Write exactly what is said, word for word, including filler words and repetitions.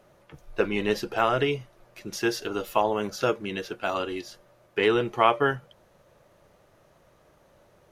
The municipality consists of the following sub-municipalities: Balen proper.